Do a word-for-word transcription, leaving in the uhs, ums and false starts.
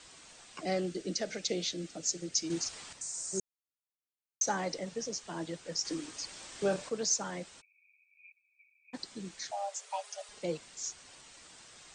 and interpretation facilities. We side and business budget estimates were put aside in trust active dates.